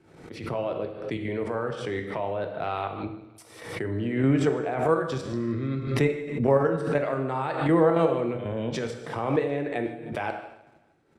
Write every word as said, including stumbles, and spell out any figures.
if you call it like the universe, or you call it um, your muse or whatever, just mm-hmm. the words that are not your own mm-hmm. just come in, and that